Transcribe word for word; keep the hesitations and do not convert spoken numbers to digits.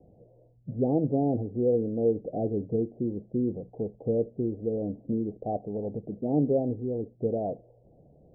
John Brown has really emerged as a go-to receiver. Of course, Crabtree's there and Snead has popped a little bit, but John Brown has really stood out.